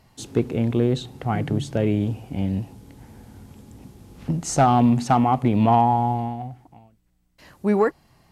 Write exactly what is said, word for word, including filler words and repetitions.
speak English, try to study in some some of the more. We work